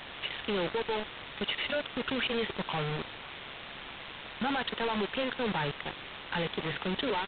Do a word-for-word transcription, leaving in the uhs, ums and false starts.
głową, choć w środku czuł się niespokojnie. Mama czytała mu piękną bajkę, ale kiedy skończyła,